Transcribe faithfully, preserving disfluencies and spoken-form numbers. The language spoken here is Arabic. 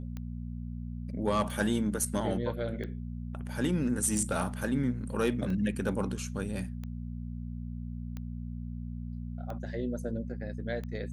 وعبد الحليم بسمعه جميلة برضه. فعلا جدا. عبد الحليم لذيذ بقى، عبد الحليم قريب مننا كده برضه شوية. عبد الحليم مثلا لو انت سمعت